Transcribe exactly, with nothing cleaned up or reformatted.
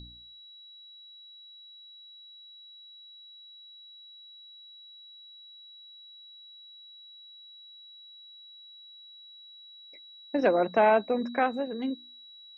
Mas agora está tão de casa, nem